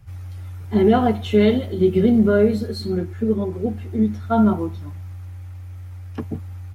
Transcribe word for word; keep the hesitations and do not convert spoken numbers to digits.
À l'heure actuelle, les Green Boys sont le plus grand groupe ultra marocain.